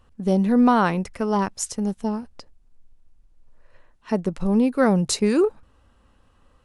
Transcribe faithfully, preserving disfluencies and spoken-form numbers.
Then her mind collapsed in a thought. Had the pony grown too?